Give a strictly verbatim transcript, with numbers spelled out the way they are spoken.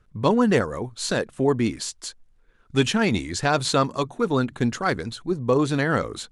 Bow and arrow set for beasts. The Chinese have some equivalent contrivance with bows and arrows.